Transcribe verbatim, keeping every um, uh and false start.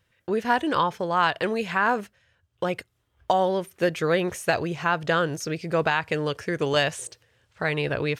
We've had an awful lot, and we have like all of the drinks that we have done, so we could go back and look through the list for any that we've